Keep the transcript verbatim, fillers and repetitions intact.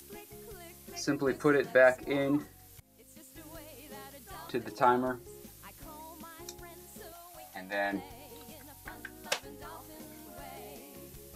simply put it back in to the timer, and then